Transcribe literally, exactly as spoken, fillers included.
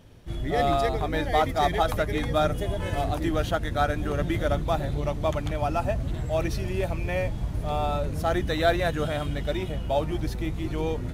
हमें इस बात का आभास था कि इस बार अतिवर्षा के कारण जो रबी का रकबा है वो रकबा बढ़ने वाला है और इसीलिए हमने आ, सारी तैयारियां जो है हमने करी है। बावजूद इसके कि जो